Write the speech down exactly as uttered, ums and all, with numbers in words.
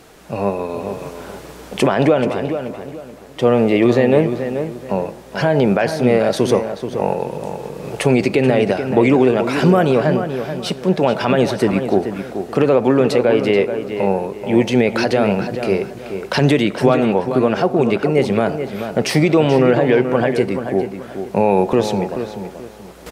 어, 좀 안 좋아하는 편. 저는 이제 요새는 어, 하나님 말씀에 하소서 어, 종이 듣겠나이다 뭐 이러고 그냥 가만히 한 십 분 동안 가만히 있을 때도 있고, 그러다가 물론 제가 이제 어, 요즘에 가장 이렇게 간절히 구하는 거 그건 하고 이제 끝내지만 주기도문을 한 열 번 할 때도 있고 어, 그렇습니다.